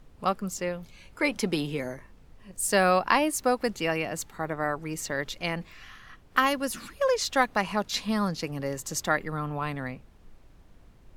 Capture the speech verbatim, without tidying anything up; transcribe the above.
Welcome, Sue. Great to be here. So I spoke with Delia as part of our research, and I was really struck by how challenging it is to start your own winery.